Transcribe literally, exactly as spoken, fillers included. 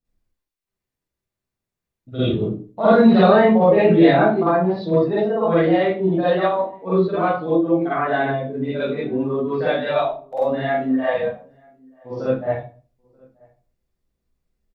बिल्कुल। और ज्यादा इम्पोर्टेंट भी है ना कि बाद में सोचने से तो बढ़िया है कि निकल जाओ और उसके बाद सोच लो कि कहाँ जाना है, फिर निकल के घूम लो, दो चार जगह और नया मिल जाएगा, हो सकता है।